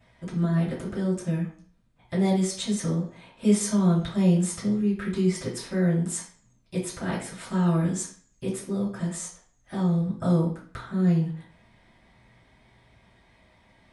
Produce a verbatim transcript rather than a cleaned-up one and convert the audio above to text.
the mind of the builder, and then his chisel, his saw and plane still reproduced its ferns, its flags of flowers, its locust, elm, oak, pine,